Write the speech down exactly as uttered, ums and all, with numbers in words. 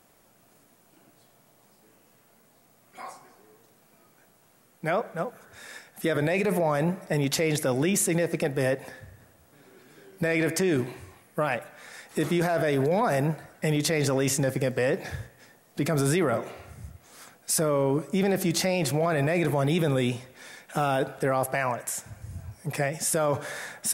No, no. If you have a negative one and you change the least significant bit, negative two, right. If you have a one and you change the least significant bit, it becomes a zero. So even if you change one and negative one evenly, uh, they're off balance. Okay, so, so